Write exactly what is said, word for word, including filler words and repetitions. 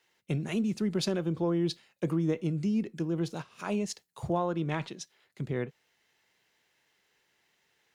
And ninety-three percent of employers agree that Indeed delivers the highest quality matches compared